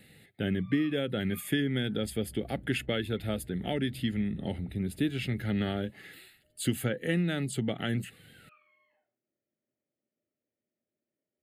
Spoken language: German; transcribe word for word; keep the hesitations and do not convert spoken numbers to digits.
deine Bilder, deine Filme, das, was du abgespeichert hast im auditiven, auch im kinästhetischen Kanal, zu verändern, zu beeinflussen.